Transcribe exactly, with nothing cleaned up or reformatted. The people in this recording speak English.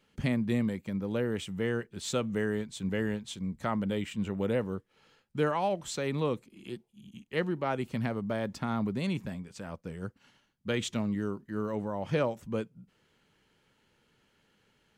pandemic and the various var- subvariants and variants and combinations or whatever, they're all saying, look, it, everybody can have a bad time with anything that's out there based on your, your overall health. But